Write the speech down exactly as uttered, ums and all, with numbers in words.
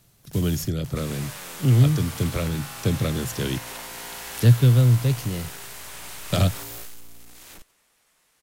Spomeni si na prameň. Mm-hmm. A ten, ten prameň, ten prameň ste vy. Ďakujem veľmi pekne. A